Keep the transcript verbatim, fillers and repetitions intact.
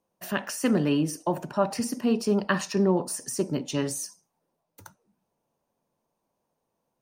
facsimiles of the participating astronauts' signatures.